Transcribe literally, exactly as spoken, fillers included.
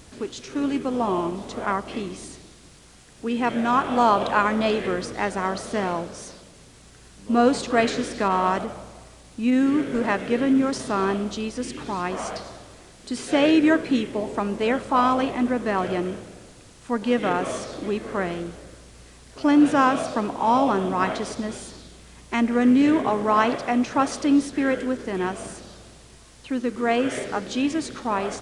which truly belong to our peace. We have not loved our neighbors as ourselves. Most gracious God, you who have given your Son, Jesus Christ, to save your people from their folly and rebellion, forgive us, we pray. Cleanse us from all unrighteousness and renew a right and trusting spirit within us. Through the grace of Jesus Christ,